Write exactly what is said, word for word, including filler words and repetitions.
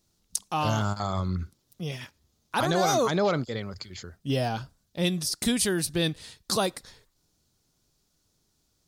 Uh, um, yeah. I don't I know. know. What I'm, I know what I'm getting with Kuchar. Yeah. And Kuchar's been like,